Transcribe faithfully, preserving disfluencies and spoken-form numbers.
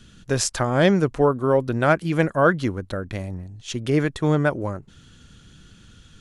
This time, the poor girl did not even argue with D'Artagnan. She gave it to him at once.